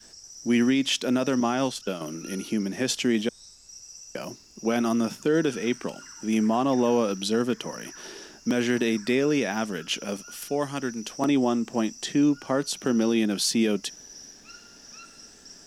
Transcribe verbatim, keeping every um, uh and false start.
We reached another milestone in human history just ago, when on the third of April, the Mauna Loa Observatory measured a daily average of four hundred twenty-one point two parts per million of C O two.